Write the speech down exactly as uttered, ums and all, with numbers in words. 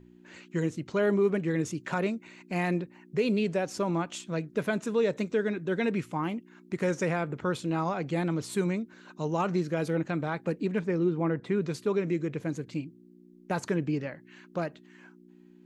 You're going to see player movement. You're going to see cutting, and they need that so much. Like defensively, I think they're going to they're going to be fine because they have the personnel. Again, I'm assuming a lot of these guys are going to come back, but even if they lose one or two, they're still going to be a good defensive team. That's going to be there. But